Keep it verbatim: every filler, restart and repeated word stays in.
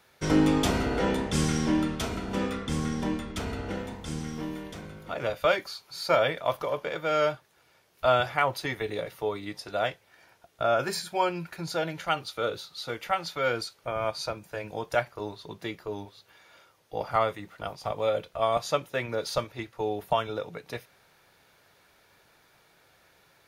Hi there folks, so I've got a bit of a, a how-to video for you today. Uh, this is one concerning transfers. So transfers are something, or decals or decals, or however you pronounce that word, are something that some people find a little bit difficult.